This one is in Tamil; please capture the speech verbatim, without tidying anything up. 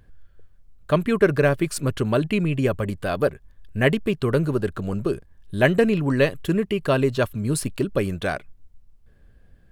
கம்ப்யூட்டர் கிராஃபிக்ஸ் மற்றும் மல்டிமீடியா படித்த அவர், நடிப்பைத் தொடங்குவதற்கு முன்பு லண்டனில் உள்ள ட்ரினிட்டி காலேஜ் ஆஃப் மியூசிக்கில் பயின்றார்.